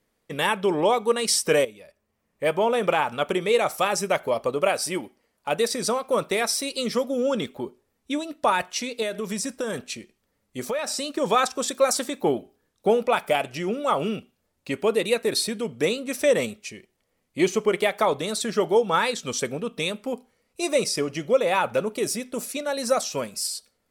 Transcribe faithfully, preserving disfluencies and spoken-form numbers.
eliminado logo na estreia. É bom lembrar, na primeira fase da Copa do Brasil, a decisão acontece em jogo único e o empate é do visitante. E foi assim que o Vasco se classificou, com um placar de um a um, que poderia ter sido bem diferente. Isso porque a Caldense jogou mais no segundo tempo e venceu de goleada no quesito finalizações.